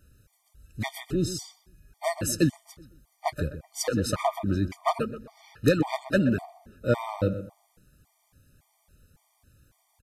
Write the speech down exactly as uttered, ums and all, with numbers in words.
أسألت سأل الصحافي المزيد قالوا أن